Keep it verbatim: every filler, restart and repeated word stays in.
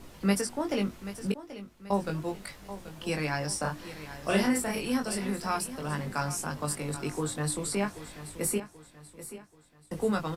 Mä itse asiassa kuuntelin, kuuntelin Open Book-kirjaa, jossa oli hänestä ihan tosi lyhyt haastattelu hänen kanssaan, koskee just ikuisuuden susia. Ja si- ja si- kummempaa